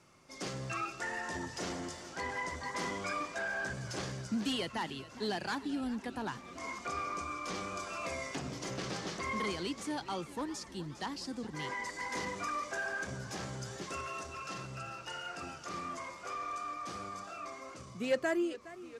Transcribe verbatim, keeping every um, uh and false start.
Dietari, la ràdio en català. Realitza Alfons Quintà Sadurní. Dietari